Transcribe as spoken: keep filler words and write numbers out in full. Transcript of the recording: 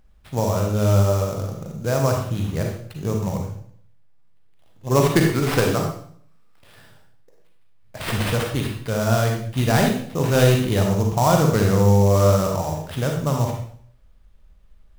var, det var helt uoppnåelig. Hvordan spilte du selv da? Jeg synes jeg spilte greit, og jeg gikk igjen over par og ble jo avkledd, men